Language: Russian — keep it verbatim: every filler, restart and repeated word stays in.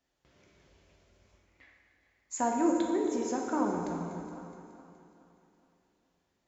салют выйди из аккаунта